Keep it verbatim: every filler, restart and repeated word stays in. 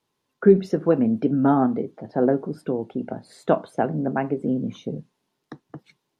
Groups of women demanded that a local storekeeper stop selling the magazine issue.